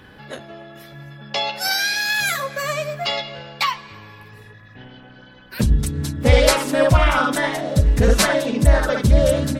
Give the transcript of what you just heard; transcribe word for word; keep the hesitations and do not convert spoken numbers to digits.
They ask me why I'm mad, cause I ain't never getting